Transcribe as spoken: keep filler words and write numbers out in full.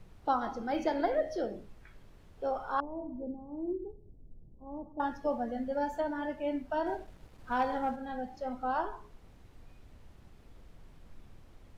पाँच मई चल रही बच्चों। तो आज दिनांक और पाँच को भजन दिवस है हमारे केंद्र पर। आज हम अपने बच्चों का